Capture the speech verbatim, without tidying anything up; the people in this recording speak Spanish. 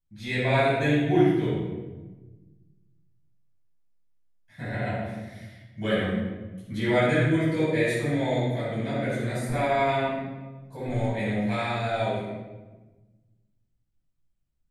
Llevar del bulto. Bueno, llevar del bulto es como cuando una persona está como enojada o